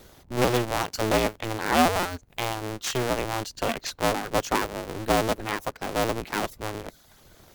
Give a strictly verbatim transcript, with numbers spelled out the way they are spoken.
really want to live in Iowa, and she really wants to explore, go travel, go live in Africa, go live in California.